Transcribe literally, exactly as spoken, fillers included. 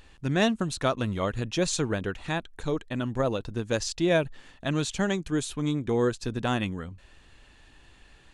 The man from Scotland Yard had just surrendered hat, coat, and umbrella to the vestiaire and was turning through swinging doors to the dining room.